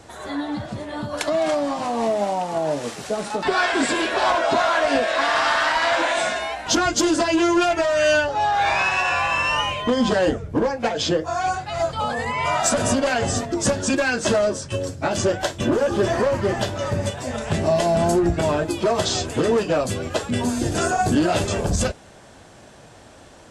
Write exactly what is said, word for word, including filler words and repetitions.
Oh, that's the fantasy ball party. Churches, are you ready? D J, run that shit. Sexy dance, sexy dancers. That's it. Work it, work it. Oh my gosh. Here we go. Yeah.